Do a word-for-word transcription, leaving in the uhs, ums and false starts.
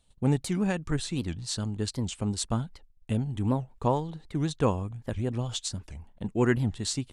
When the two had proceeded some distance from the spot, M. Dumont called to his dog that he had lost something, and ordered him to seek